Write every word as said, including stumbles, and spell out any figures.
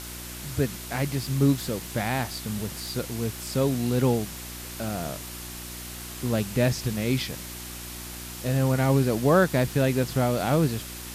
but I just move so fast and with so, with so little uh, like destination. And then when I was at work, I feel like that's what I was, I was just